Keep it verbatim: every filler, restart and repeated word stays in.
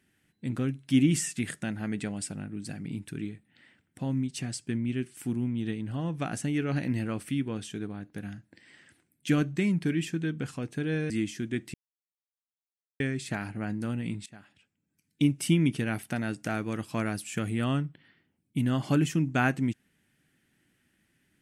انگار گریس ریختن همه جا مثلا رو زمین، اینطوریه، پا میچسبه میره فرو میره اینها و اصلا یه راه انحرافی باز شده باید برن. جاده اینطوری شده به خاطر زیاد شده تیم شهروندان این شهر. این تیمی که رفتن از دربار خوارزمشاهیان، اینا حالشون بد میشه.